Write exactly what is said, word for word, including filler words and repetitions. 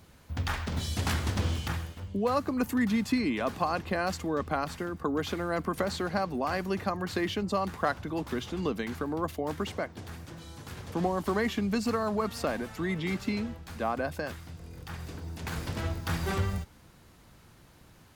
Welcome to three G T, a podcast where a pastor, parishioner, and professor have lively conversations on practical Christian living from a Reformed perspective. For more information, visit our website at three G T dot F M.